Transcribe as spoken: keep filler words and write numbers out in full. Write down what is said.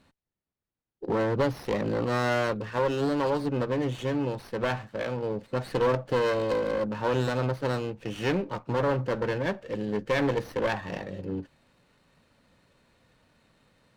وبس يعني انا بحاول ان انا اواظب ما بين الجيم والسباحه فاهم، وفي نفس الوقت آه، بحاول ان انا مثلا في الجيم اتمرن تمرينات اللي تعمل السباحه يعني.